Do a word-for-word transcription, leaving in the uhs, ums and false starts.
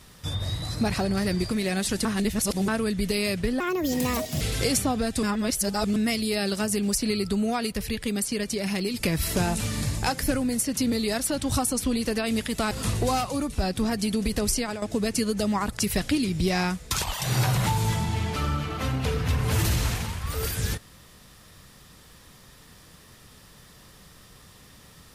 مرحبا واهلا بكم الى نشرة نفس الضمار والبداية بالعناوين. اصابات عام استدعاء مالية الغاز المسيل للدموع لتفريق مسيرة اهالي الكف. اكثر من ستة مليار ستخصص لتدعيم قطاع. واوروبا تهدد بتوسيع العقوبات ضد معارض اتفاق ليبيا.